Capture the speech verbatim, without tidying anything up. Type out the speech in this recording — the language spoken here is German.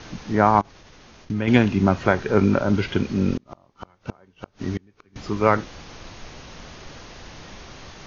ja, Mängeln, die man vielleicht in einem bestimmten Charaktereigenschaften irgendwie mitbringt, zu sagen.